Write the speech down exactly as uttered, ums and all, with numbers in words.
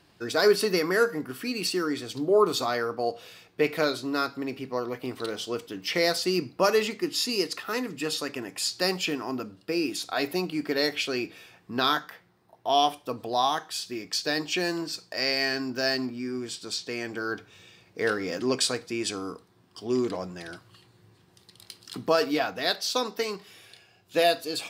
I would say the American Graffiti series is more desirable because not many people are looking for this lifted chassis, but as you could see, it's kind of just like an extension on the base. I think you could actually knock off the blocks, the extensions, and then use the standard area. It looks like these are glued on there. But yeah, that's something that is